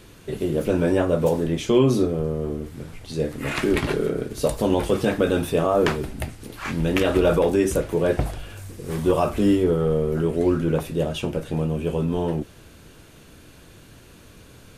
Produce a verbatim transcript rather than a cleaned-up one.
Et il y a plein de manières d'aborder les choses. Euh, je disais à Mathieu que sortant de l'entretien avec Madame Ferrat, euh, une manière de l'aborder, ça pourrait être euh, de rappeler euh, le rôle de la Fédération Patrimoine Environnement.